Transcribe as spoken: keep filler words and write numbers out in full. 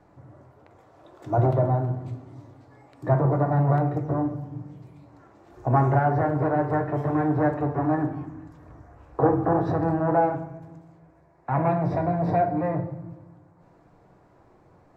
Madadangan gaduh kudangan wang kitu aman razan jaraja kitungan ja kitungan kultur seni muda aman sanang satle